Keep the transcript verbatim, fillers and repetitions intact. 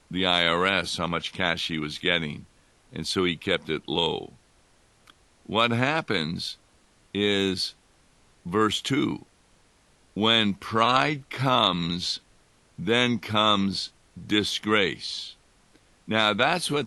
the I R S how much cash he was getting, and so he kept it low. What happens is, verse two, when pride comes, then comes disgrace. Now, that's what